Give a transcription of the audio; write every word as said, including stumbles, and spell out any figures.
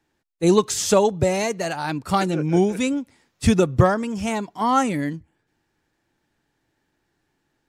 They look so bad that I'm kind of moving to the Birmingham Iron.